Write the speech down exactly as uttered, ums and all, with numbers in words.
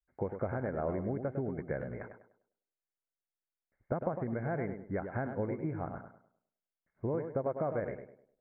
koska hänellä oli muita suunnitelmia. Tapasimme Harryn ja hän oli ihana. Loistava kaveri.